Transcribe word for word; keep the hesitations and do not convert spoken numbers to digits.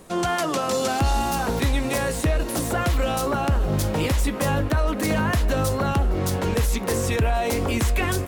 Ла-ла-ла, ты не мне сердце соврала, я тебя отдал, ты отдала, навсегда стирая из контакта.